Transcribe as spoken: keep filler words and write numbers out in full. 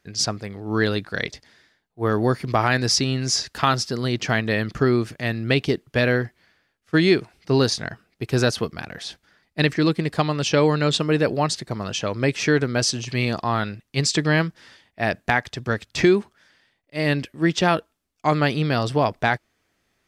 in something really great. We're working behind the scenes constantly trying to improve and make it better for you, the listener, because that's what matters. And if you're looking to come on the show or know somebody that wants to come on the show, make sure to message me on Instagram at back to brick two and reach out on my email as well, back